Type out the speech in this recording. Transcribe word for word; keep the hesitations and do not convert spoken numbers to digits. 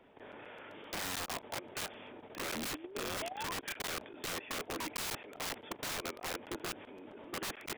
Und das hilft, solche Oligarchen aufzubauen und einzusetzen, reflektiert